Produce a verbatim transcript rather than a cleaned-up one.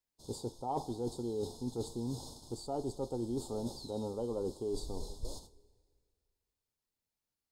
The setup is actually interesting. The site is totally different than a regular case. So